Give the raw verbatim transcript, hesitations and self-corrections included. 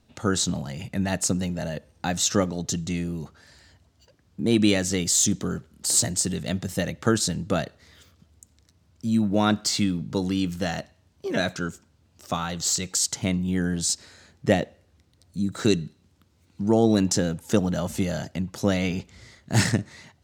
personally, and that's something that I, I've struggled to do maybe as a super sensitive, empathetic person, but you want to believe that, you know, after five, six, ten years that you could roll into Philadelphia and play